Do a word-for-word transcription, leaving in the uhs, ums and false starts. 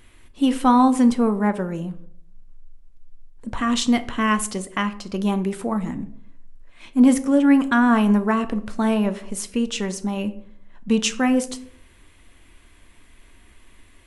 He falls into a reverie. The passionate past is acted again before him, and his glittering eye and the rapid play of his features may be traced